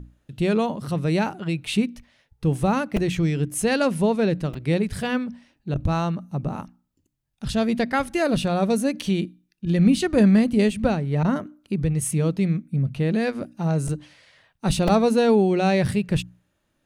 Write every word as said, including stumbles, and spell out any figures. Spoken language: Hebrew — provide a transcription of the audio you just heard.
שתהיה לו חוויה רגשית טובה, כדי שהוא ירצה לבוא ולתרגל איתכם לפעם הבאה. עכשיו התעכבתי על השלב הזה, כי למי שבאמת יש בעיה, היא בנסיעות עם, עם הכלב, אז השלב הזה הוא אולי הכי קשה.